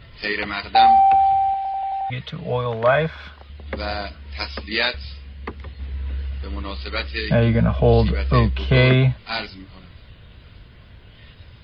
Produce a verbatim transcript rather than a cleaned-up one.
خیر مقدم Get to oil life. و تسلیت به مناسبت Now you're going to hold OK. عرض می‌کنم.